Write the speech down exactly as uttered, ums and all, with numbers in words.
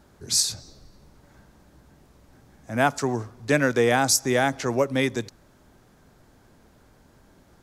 And after dinner, they asked the actor what made the